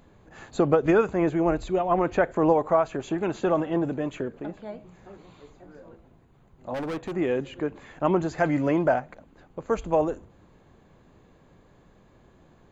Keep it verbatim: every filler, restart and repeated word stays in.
So, but the other thing is we want to, I want to check for a lower cross here. So you're going to sit on the end of the bench here, please. Okay. All the way to the edge. Good. And I'm going to just have you lean back. But first of all,